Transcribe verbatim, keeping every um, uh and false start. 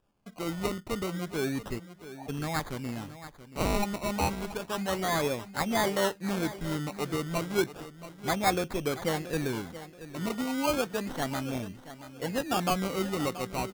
Kendo mute no wacho niya machaka moloyo anyalo miyo tim obed malit manyalo tedo tong' e lowo. Maduong' wuoyo kuom sama ng'eny onge ng'ama ne oyuolo kata